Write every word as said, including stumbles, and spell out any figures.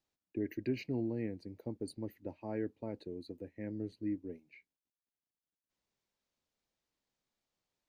Their traditional lands encompass much of the higher plateaus of the Hamersley Range.